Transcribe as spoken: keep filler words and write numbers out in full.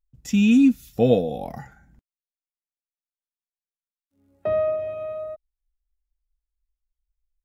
T four.